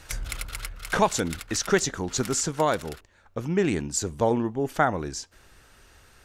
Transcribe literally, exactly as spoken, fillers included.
Cotton is critical to the survival of millions of vulnerable families.